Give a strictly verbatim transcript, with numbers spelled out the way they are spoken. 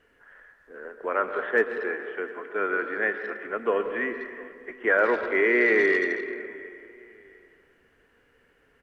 quarantasette, cioè il portiere della Ginestra fino ad oggi, è chiaro che